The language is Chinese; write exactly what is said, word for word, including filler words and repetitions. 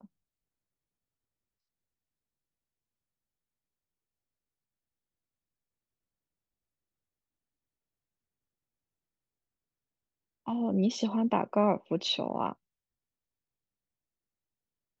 哦，你喜欢打高尔夫球啊？